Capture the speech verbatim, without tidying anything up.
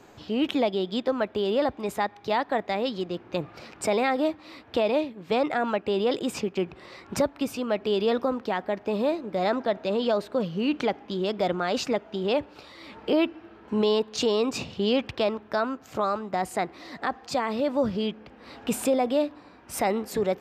Heat लगेगी तो material अपने साथ क्या करता है ये देखते हैं। चलें आगे। कह रहे हैं when a material is heated, जब किसी मटेरियल को हम क्या करते हैं, गर्म करते हैं या उसको हीट लगती है, गरमाइश लगती है, इट में change heat can come from the सन। अब चाहे वो हीट किससे लगे, सन सूरज